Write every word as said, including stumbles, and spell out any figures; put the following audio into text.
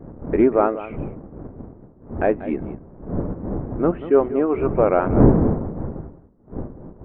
Реванш. Один. Ну все, мне уже пора.